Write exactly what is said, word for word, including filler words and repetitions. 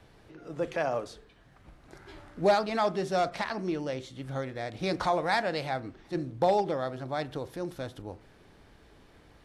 the cows? Well, you know, there's uh, cattle mutilations. You've heard of that. Here in Colorado, they have them. In Boulder, I was invited to a film festival.